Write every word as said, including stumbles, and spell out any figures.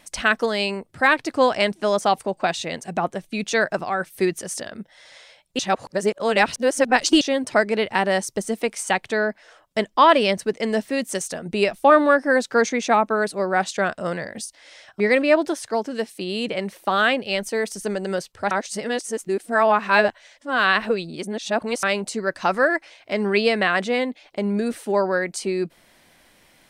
tackling practical and philosophical questions about the future of our food system. Targeted at a specific sector, an audience within the food system, be it farm workers, grocery shoppers, or restaurant owners. You're going to be able to scroll through the feed and find answers to some of the most pressing issues trying to recover and reimagine and move forward to